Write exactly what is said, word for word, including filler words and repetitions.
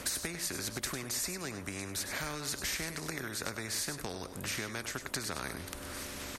Spaces between ceiling beams house chandeliers of a simple geometric design.